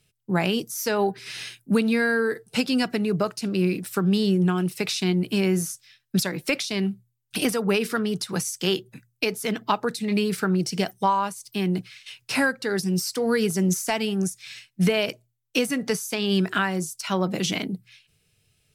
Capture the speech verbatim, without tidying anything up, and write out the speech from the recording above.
right? So when you're picking up a new book, to me, for me, nonfiction is, I'm sorry, fiction is a way for me to escape. It's an opportunity for me to get lost in characters and stories and settings that isn't the same as television.